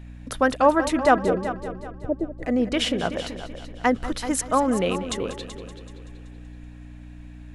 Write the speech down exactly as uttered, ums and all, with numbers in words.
went over to Dublin, published an edition of it, and put his own name to it.